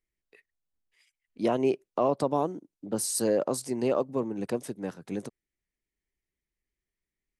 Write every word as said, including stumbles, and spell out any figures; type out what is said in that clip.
يعني اه طبعا، بس آه، قصدي ان هي اكبر من اللي كان في دماغك اللي انت.